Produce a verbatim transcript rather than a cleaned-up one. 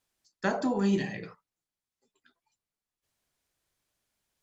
तब तो वही रहेगा।